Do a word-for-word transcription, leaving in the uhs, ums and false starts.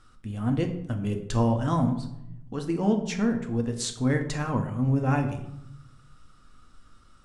Beyond it, amid tall elms, was the old church with its square tower hung with ivy.